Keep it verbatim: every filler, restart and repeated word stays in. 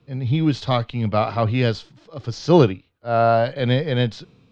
and he was talking about how he has a facility, uh, and it, and it's